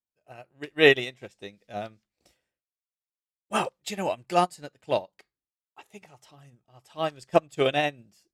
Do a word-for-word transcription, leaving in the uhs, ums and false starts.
uh, re- really interesting. Um, well, do you know what? I'm glancing at the clock. I think our time our time has come to an end.